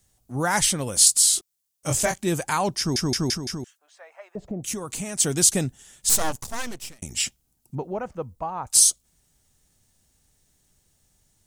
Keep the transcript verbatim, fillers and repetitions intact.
rationalists, effective altruists who say, hey, this can cure cancer, this can solve climate change. But what if the bots